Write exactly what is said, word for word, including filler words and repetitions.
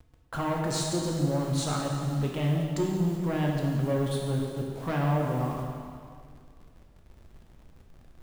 Carter stood on one side and began dealing Brandon blows with the crowbar.